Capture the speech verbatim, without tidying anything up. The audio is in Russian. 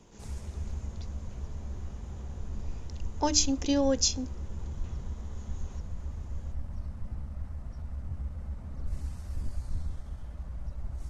Очень при очень.